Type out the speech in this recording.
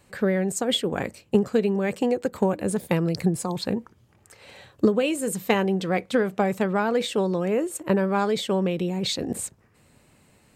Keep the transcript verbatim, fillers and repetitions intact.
career in social work, including working at the court as a family consultant. Louise is a founding director of both O'Reilly Shaw Lawyers and O'Reilly Shaw Mediations.